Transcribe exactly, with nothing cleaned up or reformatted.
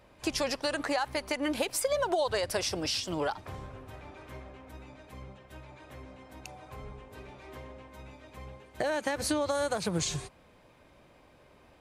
Ki çocukların kıyafetlerinin hepsini mi bu odaya taşımış Nuran? Evet, hepsini odaya taşımış.